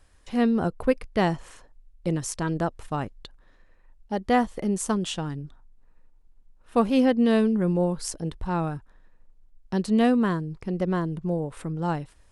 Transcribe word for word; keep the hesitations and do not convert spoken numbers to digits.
him a quick death in a stand-up fight, a death in sunshine, for he had known remorse and power, and no man can demand more from life.